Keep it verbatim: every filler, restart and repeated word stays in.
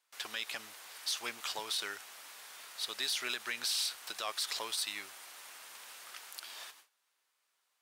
to make him swim closer. So this really brings the ducks close to you.